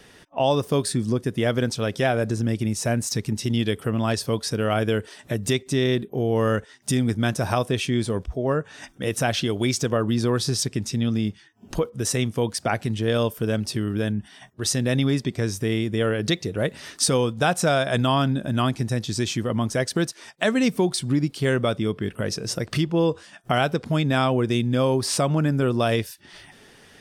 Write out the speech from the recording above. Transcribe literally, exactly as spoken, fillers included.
All the folks who've looked at the evidence are like, yeah, that doesn't make any sense to continue to criminalize folks that are either addicted or dealing with mental health issues or poor. It's actually a waste of our resources to continually put the same folks back in jail for them to then rescind anyways because they they are addicted, right? So that's a, a non a non-contentious issue amongst experts. Everyday folks really care about the opioid crisis. Like people are at the point now where they know someone in their life